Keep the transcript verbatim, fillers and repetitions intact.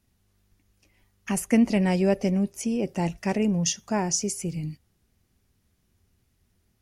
Azken trena joaten utzi eta elkarri musuka hasi ziren.